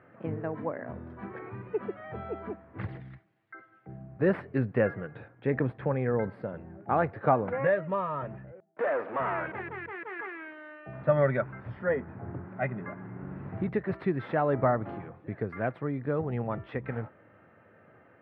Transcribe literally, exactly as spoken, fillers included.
in the world. This is Desmond, Jacob's twenty-year-old son. I like to call him Desmond. Desmond. Tell me where to go. Straight. I can do that. He took us to the Chalet Barbecue because that's where you go when you want chicken and